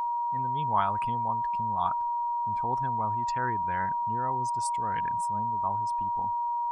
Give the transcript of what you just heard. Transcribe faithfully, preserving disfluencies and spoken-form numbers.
In the meanwhile came one to King Lot, and told him while he tarried there, Nero was destroyed and slain with all his people.